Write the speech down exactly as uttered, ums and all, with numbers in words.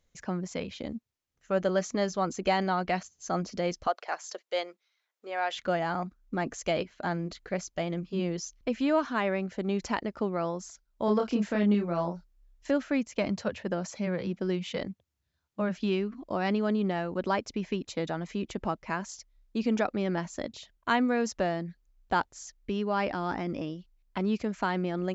conversation. For the listeners, once again, our guests on today's podcast have been Neeraj Goyal, Mike Scaife, and Chris Bainham-Hughes. If you are hiring for new technical roles or looking for a new role, feel free to get in touch with us here at Evolution. Or if you or anyone you know would like to be featured on a future podcast, you can drop me a message. I'm Rose Byrne, that's B Y R N E, and you can find me on LinkedIn.